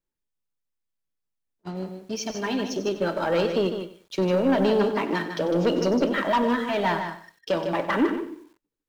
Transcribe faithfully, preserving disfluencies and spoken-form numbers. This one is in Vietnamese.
Ờ, đi xe máy thì chị đi được. Ở đấy thì chủ yếu là đi ngắm cảnh à? Kiểu vịnh giống vịnh Hạ Long á hay là kiểu bãi tắm?